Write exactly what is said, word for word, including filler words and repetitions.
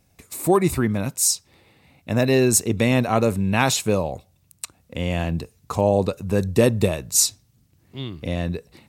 forty-three minutes, and that is a band out of Nashville and called the Dead Deads. Mm. And